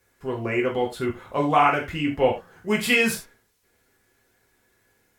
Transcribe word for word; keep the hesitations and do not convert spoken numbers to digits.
relatable to a lot of people, which is